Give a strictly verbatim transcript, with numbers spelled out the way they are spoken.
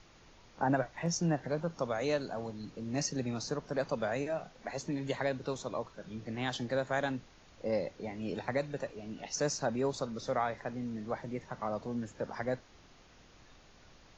انا بحس ان الحاجات الطبيعيه او ال- الناس اللي بيمثلوا بطريقه طبيعيه، بحس ان دي حاجات بتوصل اكتر. يمكن هي عشان كده فعلا آه، يعني الحاجات بتا... يعني احساسها بيوصل بسرعه، يخلي ان الواحد يضحك على طول، مش بتبقى حاجات